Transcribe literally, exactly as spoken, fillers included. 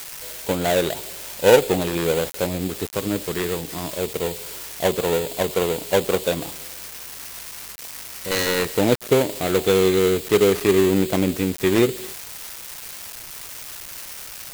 con la ELA, o con el glioblastoma multiforme, por ir a otro, a otro, a otro, a otro tema. Eh, con esto, a lo que quiero decir únicamente incidir,